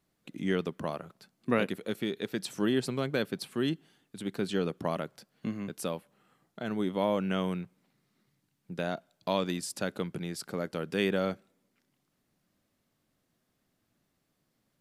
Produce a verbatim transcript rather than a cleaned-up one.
you're the product. Right. Like if if, it, if it's free or something like that, if it's free, it's because you're the product mm-hmm. itself. And we've all known that all these tech companies collect our data.